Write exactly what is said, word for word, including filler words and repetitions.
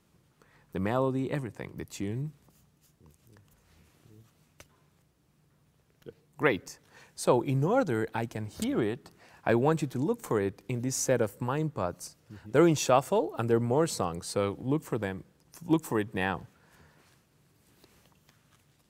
The melody, everything, the tune. Great. So in order I can hear it, I want you to look for it in this set of MindPods. Mm-hmm. They're in shuffle and there are more songs, so look for them. Look for it now.